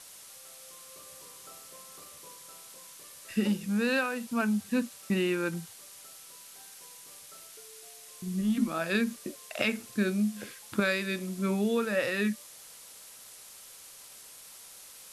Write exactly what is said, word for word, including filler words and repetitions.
Ich will euch mal einen Tipp geben. Niemals Action bei den Symbolen